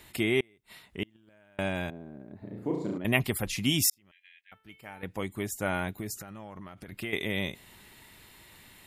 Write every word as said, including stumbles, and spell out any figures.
che il, eh, forse non è neanche facilissimo applicare poi questa, questa norma, perché eh,